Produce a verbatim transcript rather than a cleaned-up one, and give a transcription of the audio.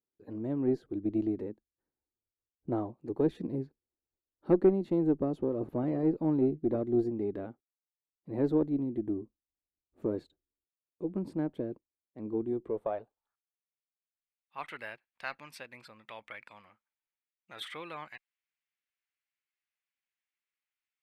and memories will be deleted. Now, the question is, how can you change the password of My Eyes Only without losing data? And here's what you need to do. First, open Snapchat and go to your profile. After that, tap on Settings on the top right corner. Now scroll down and